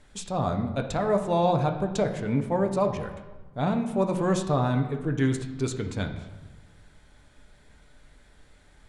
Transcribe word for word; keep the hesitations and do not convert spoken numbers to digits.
This time, a teraflaw had protection for its object, and for the first time it produced discontent.